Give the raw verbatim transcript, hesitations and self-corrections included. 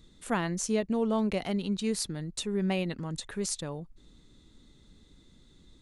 France, he had no longer any inducement to remain at Monte Cristo.